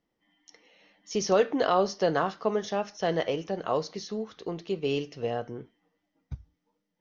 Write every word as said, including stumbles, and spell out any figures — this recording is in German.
Sie sollten aus der Nachkommenschaft seiner Eltern ausgesucht und gewählt werden.